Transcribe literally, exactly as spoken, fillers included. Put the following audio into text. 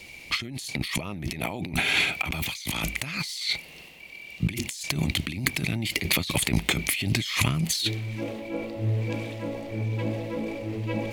schönsten Schwan mit den Augen. Aber was war das? Blitzte und blinkte da nicht etwas auf dem Köpfchen des Schwans?